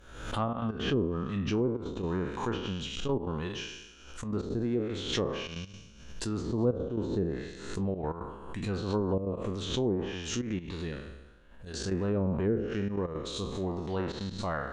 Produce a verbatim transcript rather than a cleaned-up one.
Tom and the children enjoy the story of Christian's pilgrimage from the city of destruction to the celestial city the more because of her love for the story she's reading to them as they lay on bare green rugs before the blazing fire.